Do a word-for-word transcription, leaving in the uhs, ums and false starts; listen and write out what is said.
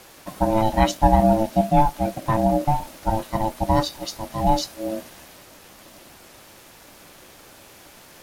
Como el resto del municipio, principalmente por las carreteras estatales y